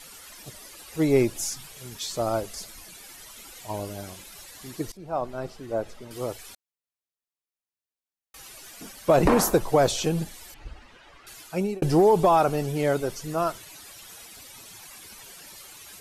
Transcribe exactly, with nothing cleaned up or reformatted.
three eighths inch sides all around. You can see how nicely that's going to look. But here's the question. I need a drawer bottom in here that's not